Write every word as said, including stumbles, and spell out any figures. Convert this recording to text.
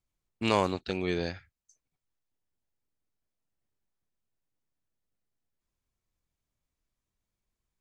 No, no tengo idea.